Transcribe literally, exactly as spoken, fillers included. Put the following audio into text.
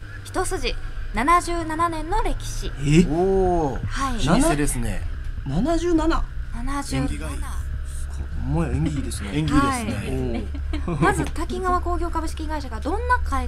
一筋ななじゅうななねんの歴史。えおー、はい、老舗ですね。ななじゅうなな ななじゅうななもう演技いいですね。演技いいですね。まず滝川工業株式会社がどんな会